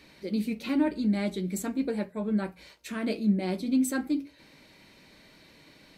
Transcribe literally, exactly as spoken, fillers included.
And if you cannot imagine, because some people have problem like trying to imagining something,